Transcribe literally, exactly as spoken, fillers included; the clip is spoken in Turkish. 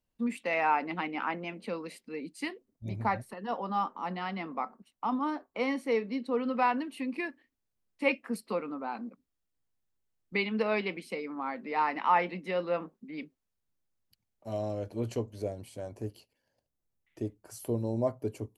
de yani hani annem çalıştığı için Hı hı. birkaç sene ona anneannem bakmış. Ama en sevdiği torunu bendim çünkü tek kız torunu bendim. Benim de öyle bir şeyim vardı yani ayrıcalığım diyeyim. Aa, evet, o da çok güzelmiş yani tek tek kız torunu olmak da çok